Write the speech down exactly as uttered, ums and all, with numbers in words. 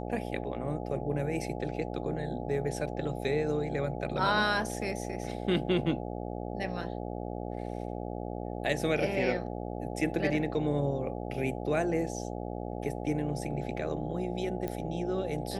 traje, po, ¿no? ¿Tú alguna vez hiciste el gesto con el de besarte los dedos y levantar la mano? Ah, sí, sí, sí. De más. A eso me refiero. Eh, Siento claro. que tiene como rituales que tienen un significado muy bien definido en su